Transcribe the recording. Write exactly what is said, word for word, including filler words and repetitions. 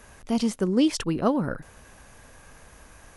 That is the least we owe her.